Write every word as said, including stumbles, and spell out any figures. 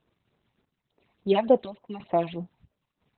Я готов к массажу.